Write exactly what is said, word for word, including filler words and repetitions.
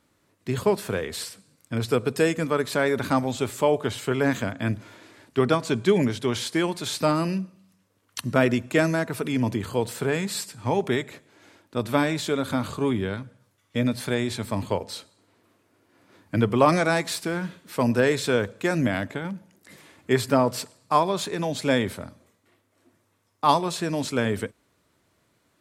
die God vreest. En dus dat betekent wat ik zei, dan gaan we onze focus verleggen. En door dat te doen, dus door stil te staan bij die kenmerken van iemand die God vreest, hoop ik dat wij zullen gaan groeien in het vrezen van God. En de belangrijkste van deze kenmerken is dat alles in ons leven, alles in ons leven